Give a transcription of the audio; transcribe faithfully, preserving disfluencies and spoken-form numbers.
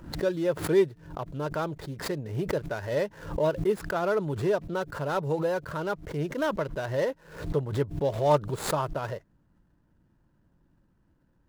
आजकल यह फ्रिज अपना काम ठीक से नहीं करता है और इस कारण मुझे अपना खराब हो गया खाना फेंकना पड़ता है तो मुझे बहुत गुस्सा आता है।